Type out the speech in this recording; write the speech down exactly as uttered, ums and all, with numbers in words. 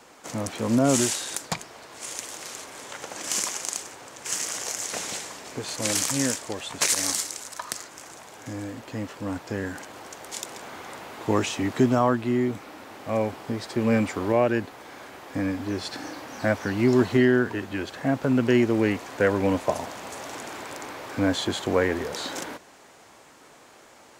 Now, if you'll notice, this one here courses down, and it came from right there. Of course, you could argue, oh, these two limbs were rotted, and it just, after you were here, it just happened to be the week they were going to fall. And that's just the way it is.